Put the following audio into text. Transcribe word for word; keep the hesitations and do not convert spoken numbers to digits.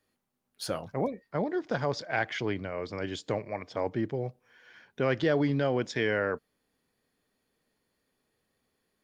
So I wonder, I wonder if the House actually knows and they just don't want to tell people. They're like, yeah, we know it's here.